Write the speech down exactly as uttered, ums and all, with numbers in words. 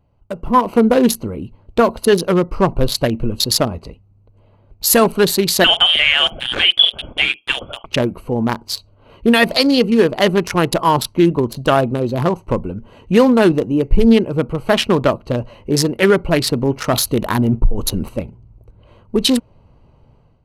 Apart from those three, doctors are a proper staple of society. Selflessly say joke formats. You know, if any of you have ever tried to ask Google to diagnose a health problem, you'll know that the opinion of a professional doctor is an irreplaceable, trusted and important thing. Which is